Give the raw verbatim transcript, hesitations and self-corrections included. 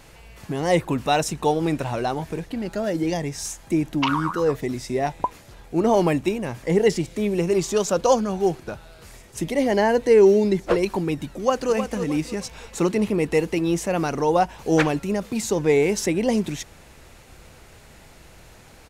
Me van a disculpar si como mientras hablamos, pero es que me acaba de llegar este tubito de felicidad. Una Ovaltina, es irresistible, es deliciosa, a todos nos gusta. Si quieres ganarte un display con veinticuatro de estas delicias, solo tienes que meterte en Instagram arroba Ovaltina Piso B, seguir las instrucciones.